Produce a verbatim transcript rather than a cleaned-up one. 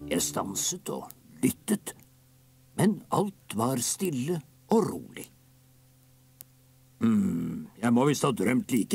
Jeg stanset og lyttet, men alt var stille og rolig. Hmm, jeg må visst ha drømt like